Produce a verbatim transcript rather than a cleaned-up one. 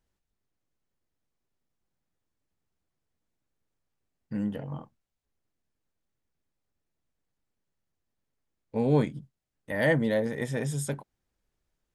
Mm, ya. Uy. Eh, mira, ese, ese ese está